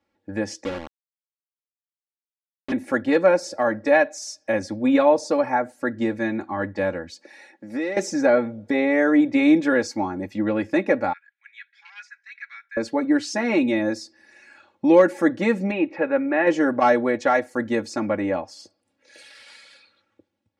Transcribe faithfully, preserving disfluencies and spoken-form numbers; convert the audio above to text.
this day. And forgive us our debts as we also have forgiven our debtors. This is a very dangerous one if you really think about it. When you pause and think about this, what you're saying is, Lord, forgive me to the measure by which I forgive somebody else.